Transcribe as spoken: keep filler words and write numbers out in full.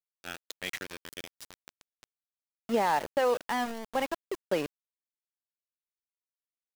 uh, to make sure that they're getting. Yeah. So um, when it comes to sleep,